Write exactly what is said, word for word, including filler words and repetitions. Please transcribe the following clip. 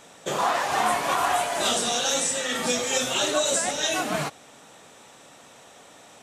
Was war das denn? Können wir im Albersheim?